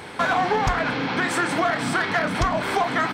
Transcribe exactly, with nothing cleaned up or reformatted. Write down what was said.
This is where shit gets real fucking